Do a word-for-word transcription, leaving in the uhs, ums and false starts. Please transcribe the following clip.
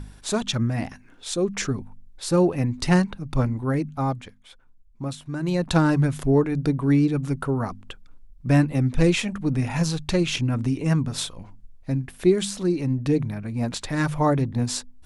Such a man, so true, so intent upon great objects, must many a time have thwarted the greed of the corrupt, been impatient with the hesitation of the imbecile, and fiercely indignant against half-heartedness